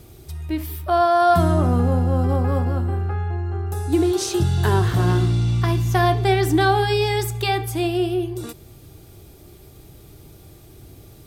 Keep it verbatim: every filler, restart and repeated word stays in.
Before you mean she? Uh-huh. I thought there's no use getting